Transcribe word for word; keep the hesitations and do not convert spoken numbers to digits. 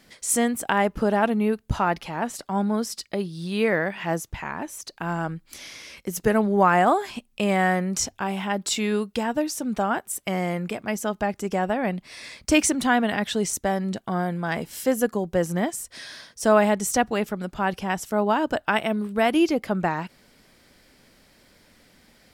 Since I put out a new podcast, almost a year has passed. Um, it's been a while, and I had to gather some thoughts and get myself back together and take some time and actually spend on my physical business. So I had to step away from the podcast for a while, but I am ready to come back.